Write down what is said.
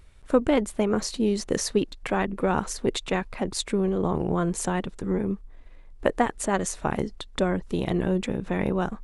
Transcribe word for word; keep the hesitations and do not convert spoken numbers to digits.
For beds they must use the sweet dried grass which Jack had strewn along one side of the room, but that satisfied Dorothy and Audra very well.